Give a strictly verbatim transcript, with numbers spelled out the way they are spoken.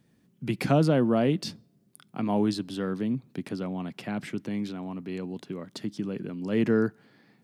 Because I write, I'm always observing because I want to capture things and I want to be able to articulate them later.